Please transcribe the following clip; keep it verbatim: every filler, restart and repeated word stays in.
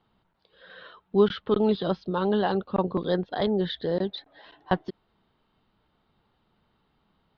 Ursprünglich aus Mangel an Konkurrenz eingestellt, hat sich